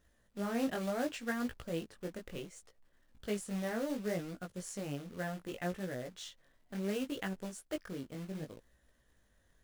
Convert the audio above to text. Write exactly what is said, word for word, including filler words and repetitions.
Line a large round plate with the paste, place a narrow rim of the same round the outer edge, and lay the apples thickly in the middle.